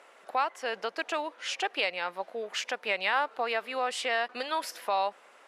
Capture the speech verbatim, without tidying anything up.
Wykład dotyczył szczepienia. Wokół szczepienia pojawiło się mnóstwo